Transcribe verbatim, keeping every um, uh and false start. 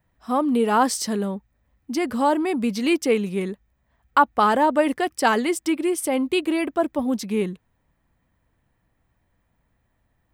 हम निराश छलहुँ जे घरमे बिजली चलि गेल आ पारा बढ़ि कऽ चालीस डिग्री सेंटीग्रेड पर पहुँचि गेल।